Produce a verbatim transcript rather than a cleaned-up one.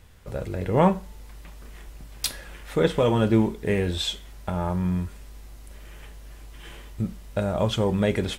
that later on. First, what I want to do is um, uh, also make a